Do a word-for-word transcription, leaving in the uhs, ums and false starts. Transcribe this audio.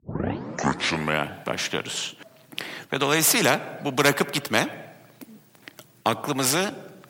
düşünmeye başlıyoruz. Ve dolayısıyla bu bırakıp gitme aklımızı